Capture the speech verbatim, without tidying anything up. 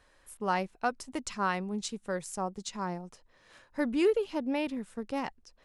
life up to the time when she first saw the child. Her beauty had made her forget,